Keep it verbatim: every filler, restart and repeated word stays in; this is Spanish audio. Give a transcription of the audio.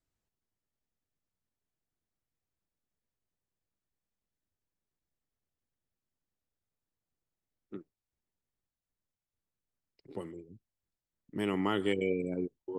Pues mira, menos mal que hay.